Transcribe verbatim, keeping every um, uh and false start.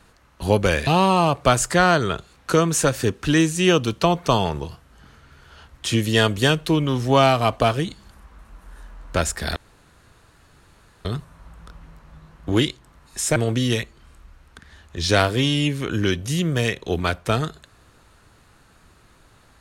Robert. Ah, Pascal, comme ça fait plaisir de t'entendre. Tu viens bientôt nous voir à Paris? Pascal. Hein? Oui, c'est mon billet. J'arrive le dix mai au matin